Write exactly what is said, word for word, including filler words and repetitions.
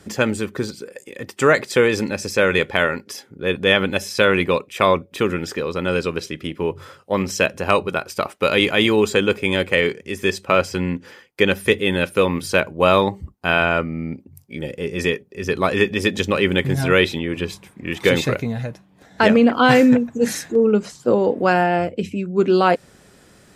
In terms of, because a director isn't necessarily a parent. They they haven't necessarily got child children skills. I know there's obviously people on set to help with that stuff. But are you, are you also looking, okay, is this person going to fit in a film set well? Um, you know, is it is it like is it, is it just not even a consideration? No. You were just you're just going just for shaking it. Your head. I yeah. mean, I'm the school of thought where if you would like